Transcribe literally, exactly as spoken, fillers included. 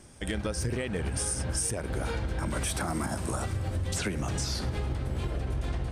Agentas Renneris serga. How much time I have left? Three months.